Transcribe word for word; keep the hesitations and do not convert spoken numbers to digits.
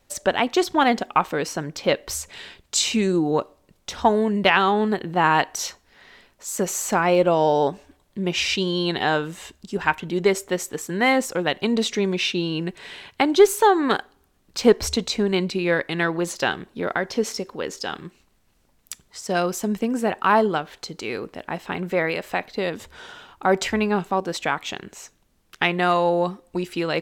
but I just wanted to offer some tips to tone down that societal machine of you have to do this, this, this, and this, or that industry machine, and just some tips to tune into your inner wisdom, your artistic wisdom. So some things that I love to do that I find very effective are turning off all distractions. I know we feel like